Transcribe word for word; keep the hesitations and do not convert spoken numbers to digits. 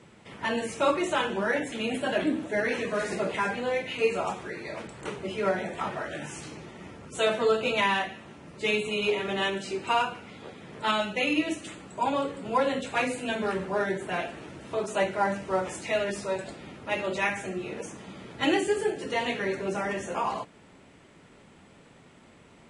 And this focus on words means that a very diverse vocabulary pays off for you if you are a hip-hop artist. So if we're looking at Jay-Z, Eminem, Tupac, um, they used almost more than twice the number of words that folks like Garth Brooks, Taylor Swift, Michael Jackson use. And this isn't to denigrate those artists at all.